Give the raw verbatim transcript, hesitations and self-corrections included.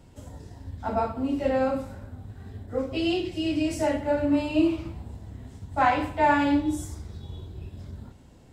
अब अपनी तरफ रोटेट कीजिए सर्कल में फाइव टाइम्स।